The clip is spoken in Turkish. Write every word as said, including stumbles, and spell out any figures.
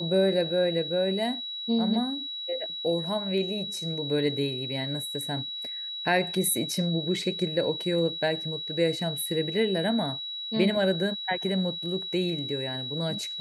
böyle böyle böyle Hı hı. ama e, Orhan Veli için bu böyle değil gibi, yani nasıl desem, herkes için bu bu şekilde okey olup belki mutlu bir yaşam sürebilirler ama Hı benim hı. aradığım belki de mutluluk değil diyor, yani bunu açıklamak